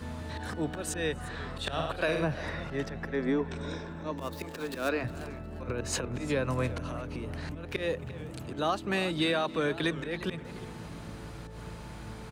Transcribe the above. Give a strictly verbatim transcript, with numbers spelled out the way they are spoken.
ऊपर से शाम का टाइम है, ये चक्कर व्यू। अब वापसी की तरफ जा रहे हैं और सर्दी जो है ना वो इंतहा की है। बल्कि लास्ट में ये आप क्लिप देख लें।